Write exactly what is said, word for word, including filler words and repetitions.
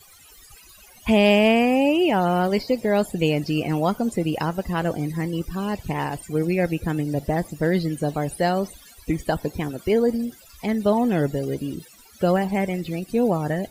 Hey y'all, it's your girl Savangie, and welcome to the Avocado and Honey podcast, where we are becoming the best versions of ourselves through self-accountability and vulnerability. Go ahead and drink your water